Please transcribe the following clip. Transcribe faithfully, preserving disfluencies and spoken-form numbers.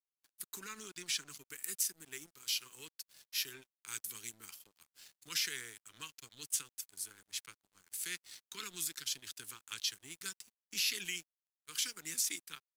וכולנו יודעים שאנחנו בעצם מלאים בהשראות של הדברים מאחורה. כמו שאמר פעם מוצרט, וזה משפט נורא יפה, כל המוזיקה שנכתבה עד שאני הגעתי היא שלי, ועכשיו אני אעשה איתה